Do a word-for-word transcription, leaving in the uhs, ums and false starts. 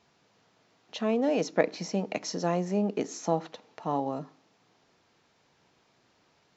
China is practising exercising its soft power